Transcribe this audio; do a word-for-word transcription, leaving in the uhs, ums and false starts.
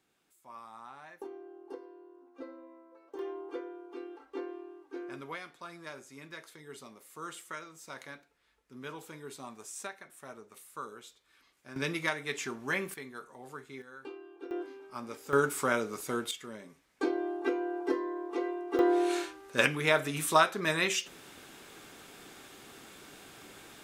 five. And the way I'm playing that is the index finger's on the first fret of the second, the middle finger's on the second fret of the first, and then you got to get your ring finger over here on the third fret of the third string. Then we have the E flat diminished,